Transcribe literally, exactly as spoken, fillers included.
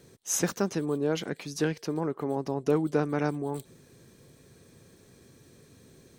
Certains témoignages accusent directement le commandant Daouda Malam Mouang.